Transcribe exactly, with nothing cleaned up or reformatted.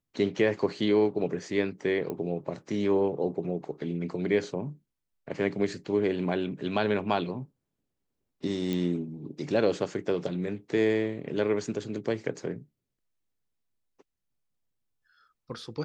quien queda escogido como presidente o como partido o como co- en el Congreso, al final, como dices tú, es el mal, el mal menos malo. Y, y claro, eso afecta totalmente la representación del país, ¿cachai? Por supuesto.